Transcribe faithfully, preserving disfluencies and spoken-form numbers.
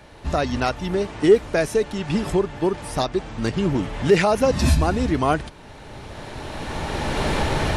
तैनाती में एक पैसे की भी खुर्द बुर्द साबित नहीं हुई, लिहाजा जिस्मानी रिमांड